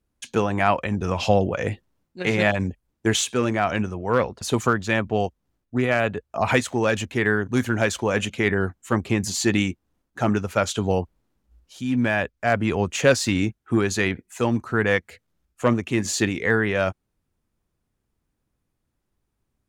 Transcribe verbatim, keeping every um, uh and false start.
spilling out into the hallway and they're spilling out into the world. So for example, we had a high school educator, Lutheran high school educator from Kansas City come to the festival. He met Abby Olcese, who is a film critic from the Kansas City area.